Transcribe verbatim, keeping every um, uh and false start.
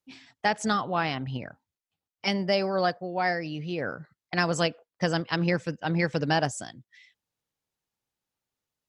That's not why I'm here. And they were like, well, why are you here? And I was like, because I'm I'm here for I'm here for the medicine.